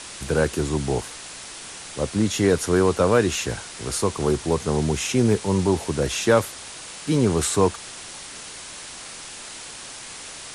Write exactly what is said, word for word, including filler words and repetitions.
в драке зубов. В отличие от своего товарища, высокого и плотного мужчины, он был худощав и невысок,